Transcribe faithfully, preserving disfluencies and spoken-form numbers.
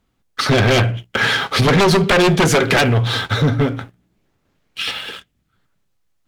Bueno, es un pariente cercano.